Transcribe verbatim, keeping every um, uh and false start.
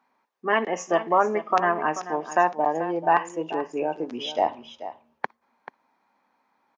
من استقبال می‌کنم از فرصت برای بحث جزئیات بیشتر.